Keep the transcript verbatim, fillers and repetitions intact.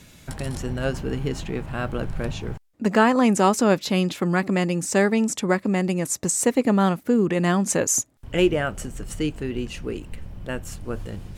And those with a history of high blood pressure. The guidelines also have changed from recommending servings to recommending a specific amount of food in ounces. Eight ounces of seafood each week. That's what the